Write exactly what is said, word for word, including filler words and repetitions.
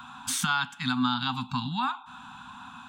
נוסעת אל המערב הפרוע